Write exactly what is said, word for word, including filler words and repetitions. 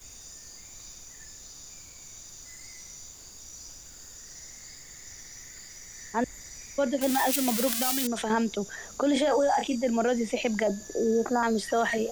برضه فيلم ألف مبروك ده عمري ما فهمته، كل شوية أقول أكيد المرة دي صحي بجد، يطلع مش صاحي.